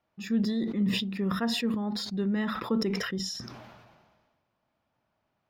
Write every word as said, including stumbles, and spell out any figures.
Judy une figure rassurante de mère protectrice.